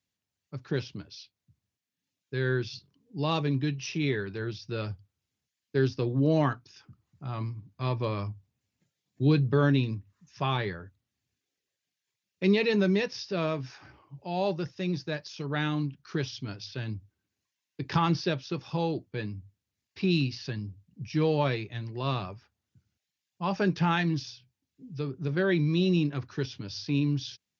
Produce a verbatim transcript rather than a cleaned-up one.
of Christmas. There's love and good cheer. There's the there's the warmth um, of a wood-burning fire. And yet in the midst of all the things that surround Christmas and the concepts of hope and peace and joy and love, oftentimes the, the very meaning of Christmas seems